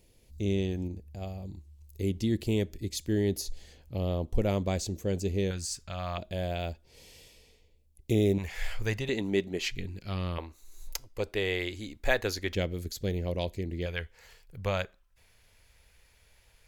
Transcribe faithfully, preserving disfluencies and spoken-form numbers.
in um, a deer camp experience uh, put on by some friends of his. Uh, uh, in well, they did it in mid-Michigan, um, but they he, Pat does a good job of explaining how it all came together. But